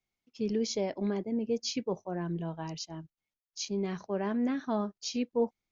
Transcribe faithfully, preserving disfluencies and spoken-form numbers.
کیلوشه اومده میگه چی بخورم لاغر شم. چی نخورم نه ها چی بخورم